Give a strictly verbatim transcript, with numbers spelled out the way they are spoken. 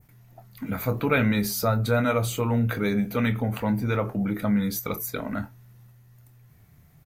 La fattura emessa genera solo un credito nei confronti della pubblica amministrazione.